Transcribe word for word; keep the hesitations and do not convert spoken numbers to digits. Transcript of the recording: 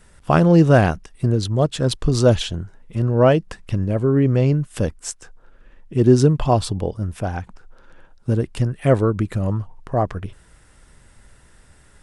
Finally that, inasmuch as possession in right can never remain fixed, it is impossible, in fact, that it can ever become property.